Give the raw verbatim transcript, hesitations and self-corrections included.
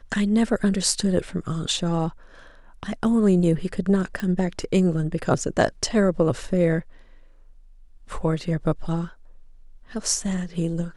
I never understood it from Aunt Shaw. I only knew he could not come back to England because of that terrible affair. Poor dear papa, how sad he looked.